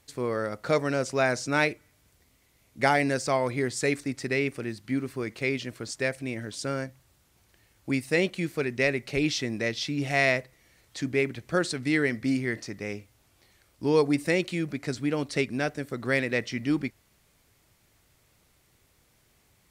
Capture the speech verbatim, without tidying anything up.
for covering us last night, guiding us all here safely today for this beautiful occasion for Stephanie and her son. We thank you for the dedication that she had to be able to persevere and be here today. Lord, we thank you because we don't take nothing for granted that you do.